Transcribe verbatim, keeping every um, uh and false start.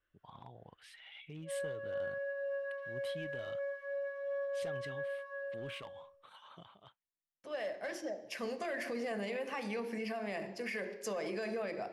哇哦，黑色的扶梯的橡胶扶手，哈哈。对，而且成对儿出现的，因为它一个扶梯上面就是左一个右一个。